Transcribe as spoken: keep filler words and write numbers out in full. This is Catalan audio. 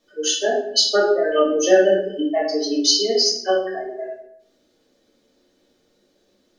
fusta es pot veure al Museu d'Antiguitats Egípcies del Caire.